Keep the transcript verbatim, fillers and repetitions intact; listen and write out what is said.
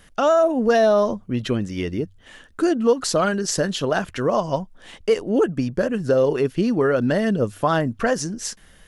"Oh, well," rejoined the idiot, "good looks aren't essential after all. It would be better, though, if he were a man of fine presence."